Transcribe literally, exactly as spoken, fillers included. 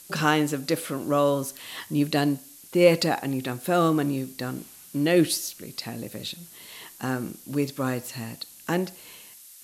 kinds of different roles. And you've done theatre and you've done film and you've done noticeably television um, with Brideshead. And